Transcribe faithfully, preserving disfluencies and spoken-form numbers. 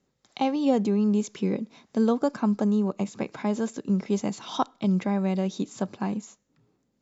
Every year during this period, the local company would expect prices to increase as hot and dry weather hit supplies.